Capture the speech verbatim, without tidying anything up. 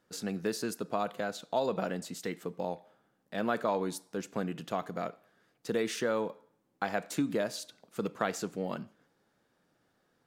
listening. This is the podcast all about N C State football. And like always, there's plenty to talk about. Today's show, I have two guests for the price of one.